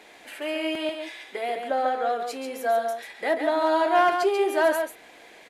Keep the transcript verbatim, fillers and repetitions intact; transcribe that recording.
free. The blood of Jesus, the blood of Jesus.